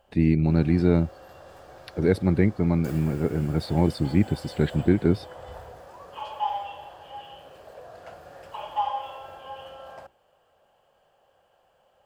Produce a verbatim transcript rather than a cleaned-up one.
die Mona Lisa, also erst man denkt, wenn man im, im Restaurant das so sieht, dass das vielleicht ein Bild ist.